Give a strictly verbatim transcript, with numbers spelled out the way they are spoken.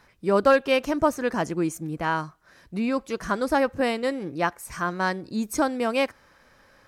여덟 개의 캠퍼스를 가지고 있습니다. 뉴욕주 간호사협회에는 약 사만 이천 명의